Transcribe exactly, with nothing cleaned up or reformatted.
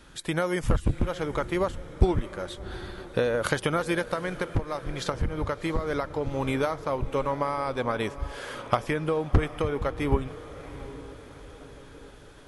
Destinado a infraestructuras educativas públicas, eh, gestionadas directamente por la Administración Educativa de la Comunidad Autónoma de Madrid, haciendo un proyecto educativo